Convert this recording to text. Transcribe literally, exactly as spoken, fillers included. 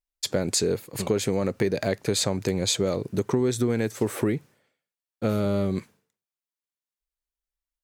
expensive. Of mm. course, we want to pay the actors something as well. The crew is doing it for free. Um,